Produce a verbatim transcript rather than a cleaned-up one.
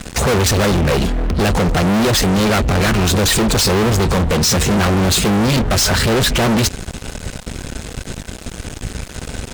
Jueves Rail Mail. La compañía se niega a pagar los doscientos euros de compensación a unos cien mil pasajeros que han visto